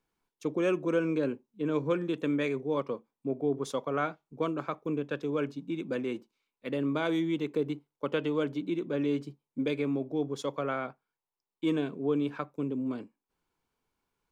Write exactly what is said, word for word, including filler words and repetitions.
cukalel gurel ngel ina holli tembege goto mo gobo sokola gondo hakkunde tatiwalji ɗiɗi ɓaleji eɗen mbawi wiide kadi ko tatiwalji ɗiɗi ɓaleji mbege mo gobo sokola ina woni hakkunde mumen